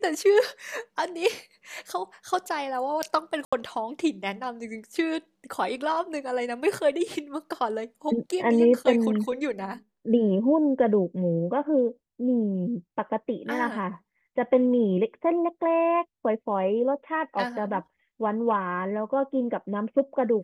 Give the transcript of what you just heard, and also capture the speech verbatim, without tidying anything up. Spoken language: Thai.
แต่ชื่อ อันนี้เขาเข้าใจแล้วว่าต้องเป็นคนท้องถิ่นแนะนำจริงๆชื่อขออีกรอบหนึ่งอะไรนะไม่เคยได้ยินมาก่อนเลยฮกเกี้ยนอันนี่ยันี้งเคเป็ยนคุ้นๆอยู่นะหมี่หุ้นกระดูกหมูก็คือหมี่ปกตินี่อ่าแหละค่ะจะเป็นหมี่เล็กเส้นเล็กๆฝอยๆรสชาติอออ่ากจะแบบฮะหวานๆแล้วก็กินกับน้ำซุปกระดูก